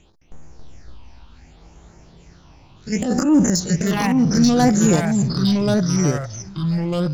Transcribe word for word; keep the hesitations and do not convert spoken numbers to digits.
Это круто, это круто, молодец, молодец, молодец.